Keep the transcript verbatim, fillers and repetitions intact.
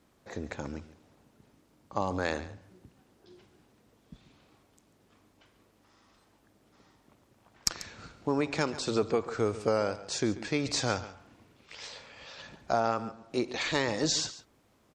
second coming. Amen. When we come to the book of uh, Second Peter, um, it has